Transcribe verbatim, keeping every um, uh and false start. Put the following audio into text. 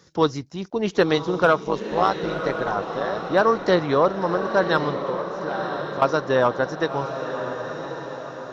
dispozitiv cu niște mențiuni care au fost toate integrate, iar ulterior, în momentul în care ne-am întors la faza de autorizație de construcție,